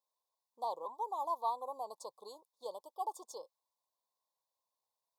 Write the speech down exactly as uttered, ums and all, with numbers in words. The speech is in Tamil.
நான் ரொம்ப நாளா வாங்கணும்னு நினைச்ச கிரீம் எனக்கு கிடைச்சிச்சு.